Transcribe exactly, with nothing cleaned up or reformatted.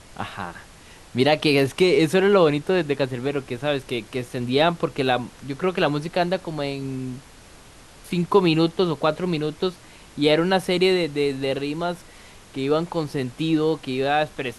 Ajá. Mira que es que eso era lo bonito de, de Canserbero, que sabes, que, que extendían porque la, yo creo que la música anda como en cinco minutos o cuatro minutos y era una serie de, de, de rimas que iban con sentido, que iba expres-